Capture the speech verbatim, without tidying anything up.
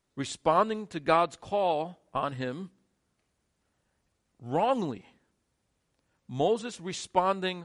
responding to God's call on him wrongly. Moses responding